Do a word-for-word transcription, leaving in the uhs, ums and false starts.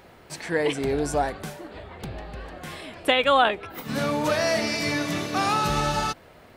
It's crazy. It was like... Take a look.